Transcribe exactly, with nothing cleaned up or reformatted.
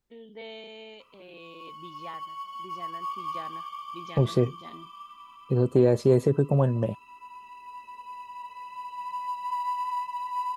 de eh, villana, villana antillana, villana Ese, antillana. eso te iba a decir, ese fue como el mes.